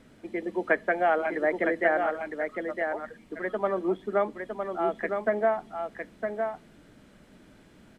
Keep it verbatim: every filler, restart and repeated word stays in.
ఇంకెందుకు ఖచ్చితంగా అలాంటి వ్యాఖ్యలు అయితే అలాంటి వ్యాఖ్యలు అయితే ఇప్పుడైతే మనం చూస్తున్నాం ఇప్పుడైతే మనం ఖచ్చితంగా ఖచ్చితంగా